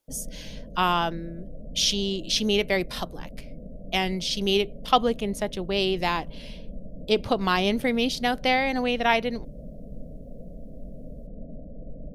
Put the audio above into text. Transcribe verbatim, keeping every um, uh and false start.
Um, she she made it very public, and she made it public in such a way that it put my information out there in a way that I didn't